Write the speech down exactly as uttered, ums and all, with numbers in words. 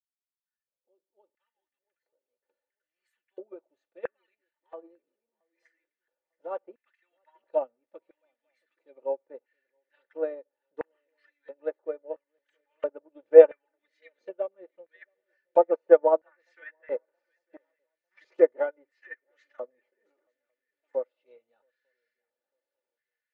Uvijek uspeo, ali znate, ipak je ovo Balkan, ipak je ovo istok Evrope. Dakle, došle koje možda da budu dve revolucije u sedamnaestom veku, pa da se vladali sve te uske granice ustavnih čvršćenja.